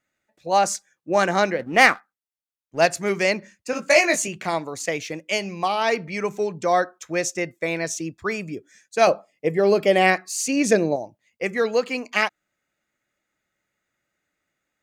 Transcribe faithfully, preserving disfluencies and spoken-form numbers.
plus one hundred. Now, let's move in to the fantasy conversation in my beautiful, dark, twisted fantasy preview. So if you're looking at season long, if you're looking at